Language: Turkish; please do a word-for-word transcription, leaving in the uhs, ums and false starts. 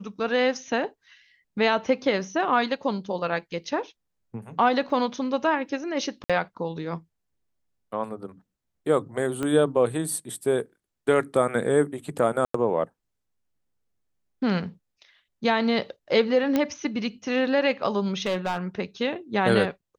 oturdukları evse veya tek evse aile konutu olarak geçer. Hı hı. Aile konutunda da herkesin eşit pay hakkı oluyor. Anladım. Yok, mevzuya bahis işte dört tane ev, iki tane araba var. Hmm. Yani evlerin hepsi biriktirilerek alınmış evler mi peki? Yani Evet.